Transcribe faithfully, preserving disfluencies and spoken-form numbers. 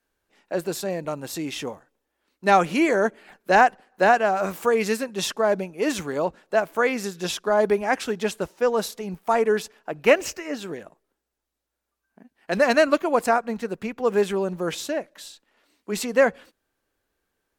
as the sand on the seashore. Now here, that, that uh, phrase isn't describing Israel. That phrase is describing actually just the Philistine fighters against Israel. And then, and then look at what's happening to the people of Israel in verse six. We see there,